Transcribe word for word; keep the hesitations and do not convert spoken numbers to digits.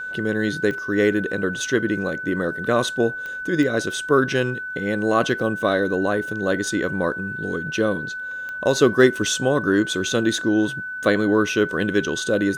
documentaries they've created and are distributing, like The American Gospel, Through the Eyes of Spurgeon, and Logic on Fire, The Life and Legacy of Martin Lloyd-Jones. Also great for small groups or Sunday schools, family worship, or individual study is